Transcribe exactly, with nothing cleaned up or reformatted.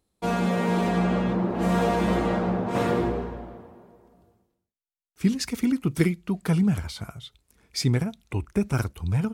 Φίλες και φίλοι του Τρίτου, καλημέρα σας. Σήμερα το τέταρτο μέρος